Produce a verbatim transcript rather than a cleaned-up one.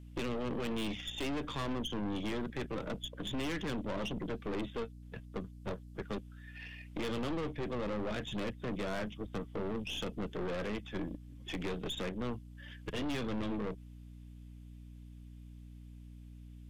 you know, when, when you see the comments and you hear the people, it's, it's near to impossible to police it, because you have a number of people that are watching out the guards with their phones sitting at the ready to, to give the signal. Then you have a number of